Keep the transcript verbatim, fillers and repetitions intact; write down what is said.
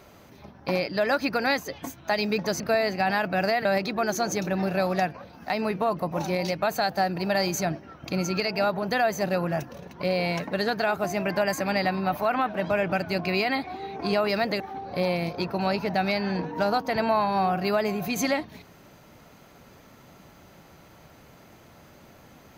Eh, lo lógico no es estar invicto, es ganar, perder. Los equipos no son siempre muy regular. Hay muy poco, porque le pasa hasta en primera división, que ni siquiera que va a puntero a veces es regular. Eh, pero yo trabajo siempre toda la semana de la misma forma, preparo el partido que viene y obviamente, eh, y como dije también, los dos tenemos rivales difíciles.